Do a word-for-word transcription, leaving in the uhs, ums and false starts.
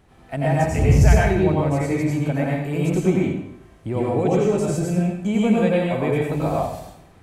And that's exactly what Mercedes-B Connect aims to be, your virtual assistant even when you're away from the car.